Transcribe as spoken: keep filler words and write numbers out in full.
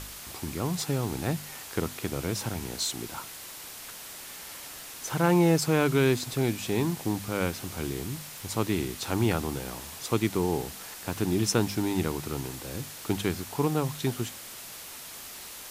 풍경 서영은의 그렇게 너를 사랑해였습니다. 사랑의 서약을 신청해 주신 공팔삼팔 님, 서디 잠이 안 오네요. 서디도 같은 일산 주민이라고 들었는데 근처에서 코로나 확진 소식